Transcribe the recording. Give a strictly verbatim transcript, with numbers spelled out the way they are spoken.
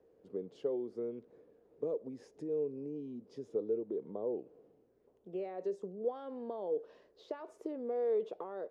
has been chosen, but we still need just a little bit more. Yeah, just one more. Shouts to Merge Art